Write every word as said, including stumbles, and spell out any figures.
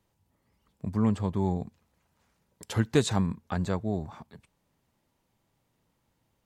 물론 저도 절대 잠 안 자고